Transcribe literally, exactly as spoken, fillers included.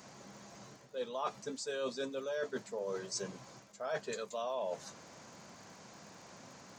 They lock themselves in their laboratories and try to evolve.